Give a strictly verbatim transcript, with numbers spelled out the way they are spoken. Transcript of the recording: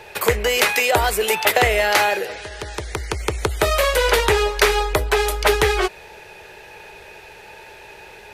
खुद इतिहास लिखा यार।